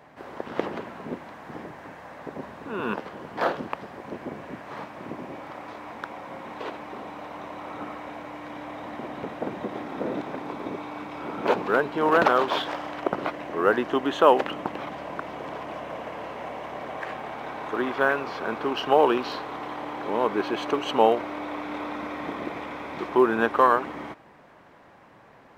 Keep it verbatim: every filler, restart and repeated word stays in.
Hmm. Brand new Renaults, ready to be sold. Three vans and two smallies. Well, this is too small to put in a car.